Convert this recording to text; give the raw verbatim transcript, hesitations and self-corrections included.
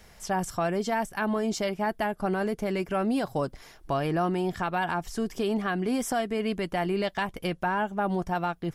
از خارج است، اما این شرکت در کانال تلگرامی خود با اعلام این خبر افزود که این حمله سایبری به دلیل قطع برق و متوقف